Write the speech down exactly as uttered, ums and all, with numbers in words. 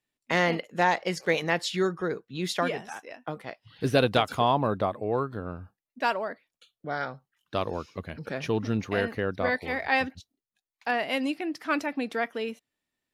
And that is great. And that's your group. You started yes, that. Yeah. Okay. Is that a dot com or dot org or? Dot org. Wow. Dot org. Okay. Okay. Children's Rare Care dot org. Rare Care. I have, uh, and you can contact me directly